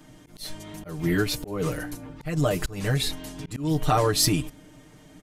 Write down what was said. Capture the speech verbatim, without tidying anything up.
a rear spoiler, headlight cleaners, dual power seat,